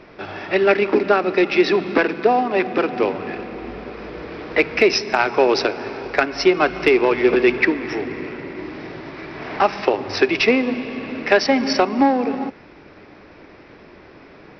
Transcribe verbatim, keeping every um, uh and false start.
e la ricordava che Gesù perdona e perdona. E che sta cosa che insieme a te voglio vedere più in fondo? Afonso diceva che senza amore